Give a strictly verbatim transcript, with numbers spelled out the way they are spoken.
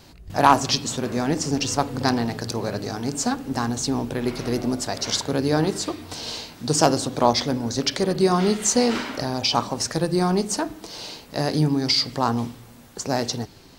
Različite su radionice, znači svakog dana je neka druga radionica. Danas imamo prilike da vidimo cvećarsku radionicu. Do sada su prošle muzičke radionice, šahovska radionica. Imamo još u planu sledeće nedelje.